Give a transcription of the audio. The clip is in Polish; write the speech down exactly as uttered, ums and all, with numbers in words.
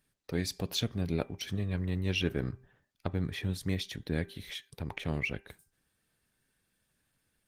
To jest potrzebne dla uczynienia mnie nieżywym, abym się zmieścił do jakichś tam książek.